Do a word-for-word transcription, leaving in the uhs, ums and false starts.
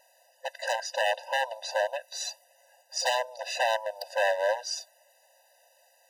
It co-starred Harmon Sonnets, Sam the Sham and the Pharaohs,